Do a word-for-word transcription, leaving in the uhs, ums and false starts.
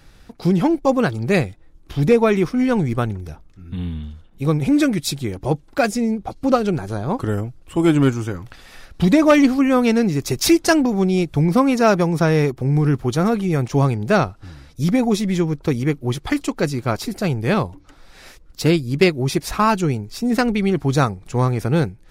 군형법은 아닌데 부대관리 훈령 위반입니다. 음. 이건 행정규칙이에요. 법까지는 법보다는 좀 낮아요. 그래요? 소개 좀 해주세요. 부대관리 훈령에는 이제 제칠 장 부분이 동성애자 병사의 복무를 보장하기 위한 조항입니다. 음. 이백오십이 조부터 이백오십팔 조까지가 칠 장인데요. 제이백오십사 조인 신상비밀 보장 조항에서는